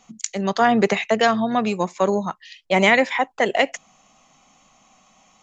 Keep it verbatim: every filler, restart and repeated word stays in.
المطاعم بتحتاجها هم بيوفروها. يعني عارف حتى الأكل